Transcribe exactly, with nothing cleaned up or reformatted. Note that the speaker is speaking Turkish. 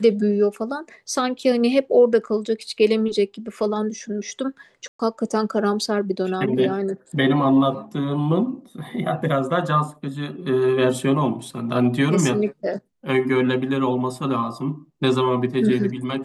de büyüyor falan. Sanki hani hep orada kalacak, hiç gelemeyecek gibi falan düşünmüştüm. Çok hakikaten karamsar bir dönemdi Şimdi yani. benim anlattığımın ya biraz daha can sıkıcı e, versiyonu olmuş sende. Hani diyorum ya Kesinlikle. öngörülebilir olması lazım. Ne zaman Hı biteceğini hı. bilmek